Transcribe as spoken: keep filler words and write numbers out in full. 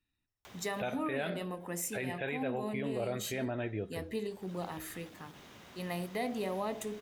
Jamhuri ya Demokrasia ya Kongo ndiyo nchi ya pili kubwa Afrika. Ina idadi ya watu